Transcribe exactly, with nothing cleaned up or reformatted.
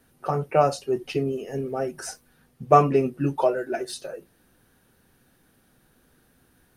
contrast with Jimmy and Mike's bumbling blue-collar lifestyle.